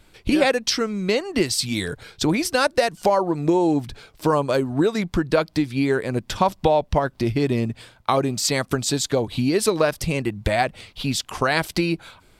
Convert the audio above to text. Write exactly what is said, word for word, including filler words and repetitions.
He yeah. had a tremendous year. So he's not that far removed from a really productive year and a tough ballpark to hit in out in San Francisco. He is a left-handed bat. He's crafty.